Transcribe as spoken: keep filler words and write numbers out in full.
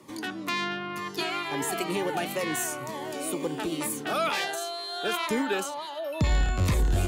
I'm sitting here with my friends, Super Bees. Alright, let's do this.